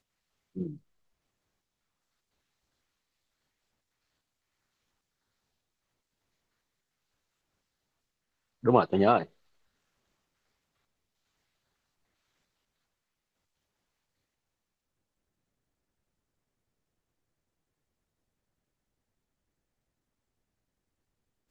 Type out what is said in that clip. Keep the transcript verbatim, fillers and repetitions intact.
Ừ. Đúng rồi, tôi nhớ rồi.